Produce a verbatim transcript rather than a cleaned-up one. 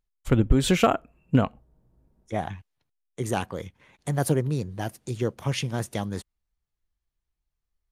For the booster shot? No. Yeah, exactly. And that's what I mean. That's you're pushing us down this